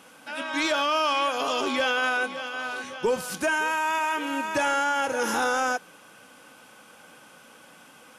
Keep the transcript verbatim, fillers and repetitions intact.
بیاید گفتم در حق